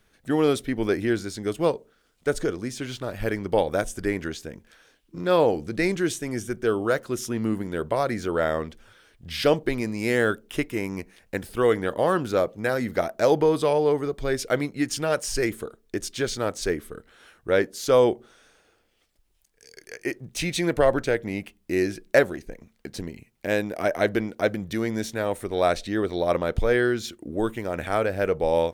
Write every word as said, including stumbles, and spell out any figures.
If you're one of those people that hears this and goes, well, that's good. At least they're just not heading the ball. That's the dangerous thing. No, the dangerous thing is that they're recklessly moving their bodies around, jumping in the air, kicking, and throwing their arms up. Now you've got elbows all over the place. I mean, it's not safer. It's just not safer, right? So it, teaching the proper technique is everything to me. And I, I've been I've been doing this now for the last year with a lot of my players, working on how to head a ball.